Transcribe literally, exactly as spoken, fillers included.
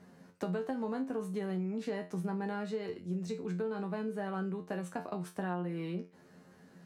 To byl ten moment rozdělení, že to znamená, že Jindřich už byl na Novém Zélandu, Tereska v Austrálii.